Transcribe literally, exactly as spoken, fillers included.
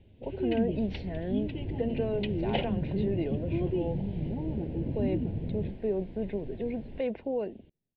我可能以前跟着家长出去旅游的时候，会就是不由自主的，就是被迫